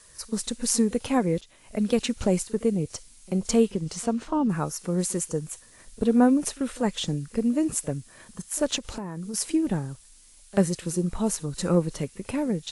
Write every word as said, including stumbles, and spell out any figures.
was to pursue the carriage and get you placed within it, and taken to some farmhouse for assistance, but a moment's reflection convinced them that such a plan was futile, as it was impossible to overtake the carriage.